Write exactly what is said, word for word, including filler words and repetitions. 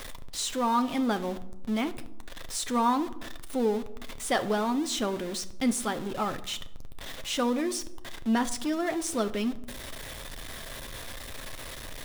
strong and level neck, strong, full, set well on the shoulders, and slightly arched. Shoulders, muscular and sloping,